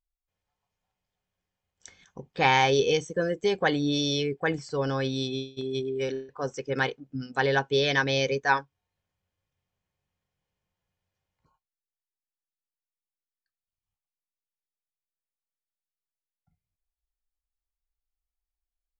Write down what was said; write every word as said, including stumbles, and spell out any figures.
Ok, e secondo te quali, quali sono i- le cose che mari- mh, vale la pena, merita?